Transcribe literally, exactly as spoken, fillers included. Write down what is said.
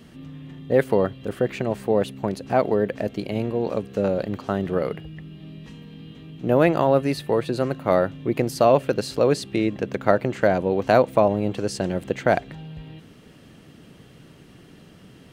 Therefore, the frictional force points outward at the angle of the inclined road. Knowing all of these forces on the car, we can solve for the slowest speed that the car can travel without falling into the center of the track.